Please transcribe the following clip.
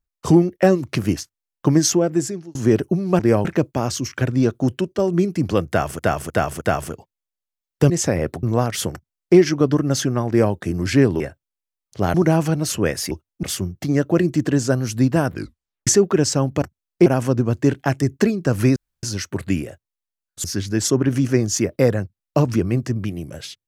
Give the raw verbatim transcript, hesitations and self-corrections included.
Rune Elmqvist começou a desenvolver um marca-passos cardíaco totalmente implantável. Também nessa época, Larsson é jogador nacional de hóquei no gelo. Lá morava na Suécia. Larsson tinha quarenta e três anos de idade e seu coração parava de bater até trinta vezes por dia. As chances de sobrevivência eram, obviamente, mínimas.